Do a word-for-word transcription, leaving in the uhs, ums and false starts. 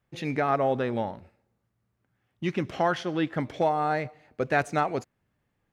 mention God all day long. You can partially comply, but that's not what's